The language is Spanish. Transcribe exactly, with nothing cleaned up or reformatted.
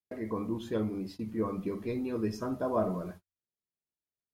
que conduce al municipio antioqueño de Santa Bárbara.